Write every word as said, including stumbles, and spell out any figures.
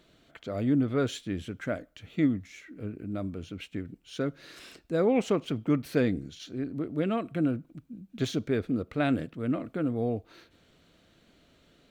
Our universities attract huge uh, numbers of students. So there are all sorts of good things. We're not going to disappear from the planet. We're not going to all